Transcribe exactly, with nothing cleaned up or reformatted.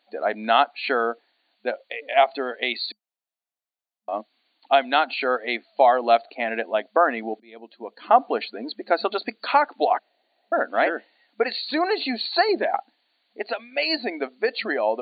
I'm not sure that after a uh, I'm not sure a far left candidate like Bernie will be able to accomplish things because he'll just be cock-blocked, right? Sure. But as soon as you say that, it's amazing the vitriol, the